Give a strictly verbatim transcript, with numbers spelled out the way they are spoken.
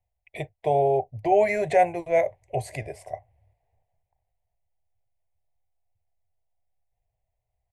えっと、どういうジャンルがお好きですか？